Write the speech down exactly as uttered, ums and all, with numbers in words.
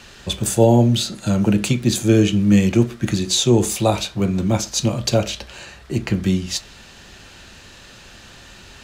Performs. I'm going to keep this version made up because it's so flat when the mast's not attached it can be